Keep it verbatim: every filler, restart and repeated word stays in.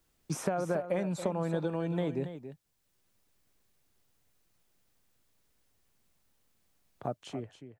Bilgisayarda en son oynadığın oyun neydi? P U B G.